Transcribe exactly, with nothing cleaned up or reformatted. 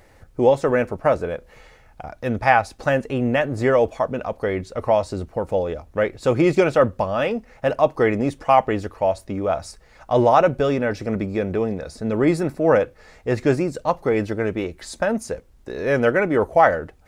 who also ran for president uh, in the past, plans a net zero apartment upgrades across his portfolio, right? So he's going to start buying and upgrading these properties across the U S. A lot of billionaires are going to begin doing this. And the reason for it is because these upgrades are going to be expensive and they're going to be required.